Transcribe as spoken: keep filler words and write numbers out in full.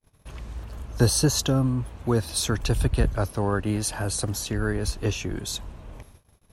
The system with certificate authorities has some serious issues.